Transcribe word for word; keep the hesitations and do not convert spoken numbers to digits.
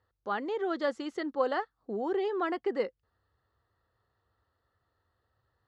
பன்னீர் ரோஜா season போல ஊரே மணக்குது.